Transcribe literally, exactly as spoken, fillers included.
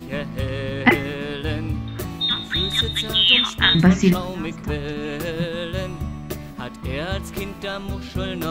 Hellen, Füße zart und spielt von Schaumequellen, hat er als Kind da Muscheln